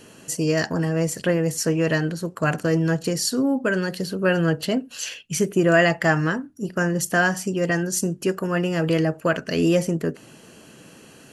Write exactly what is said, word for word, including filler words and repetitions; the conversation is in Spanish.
Sí, ella una vez regresó llorando a su cuarto de noche, súper noche, súper noche, y se tiró a la cama. Y cuando estaba así llorando, sintió como alguien abría la puerta y ella sintió